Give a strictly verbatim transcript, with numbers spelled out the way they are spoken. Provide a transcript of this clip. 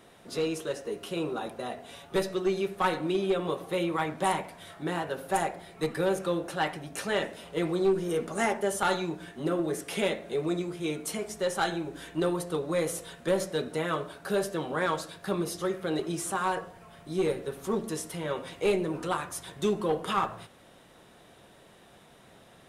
Jace, let's stay king like that. Best believe you fight me, I'ma fade right back. Matter of fact, the guns go clackety clamp. And when you hear black, that's how you know it's camp. And when you hear text, that's how you know it's the west. Best duck down, custom rounds coming straight from the east side. Yeah, the fruit this town and them Glocks do go pop.